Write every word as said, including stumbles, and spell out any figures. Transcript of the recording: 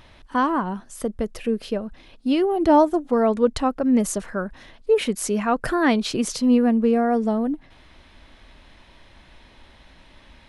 "Ah," said Petruchio, "you and all the world would talk amiss of her. You should see how kind she is to me when we are alone."